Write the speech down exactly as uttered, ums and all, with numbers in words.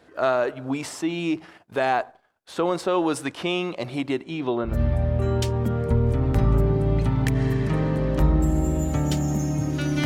Uh, we see that so-and-so was the king and he did evil in